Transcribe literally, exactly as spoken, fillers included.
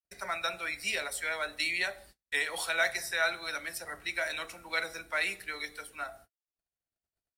está mandando hoy día la ciudad de Valdivia. Eh, ojalá que sea algo que también se replica en otros lugares del país. Creo que esto es una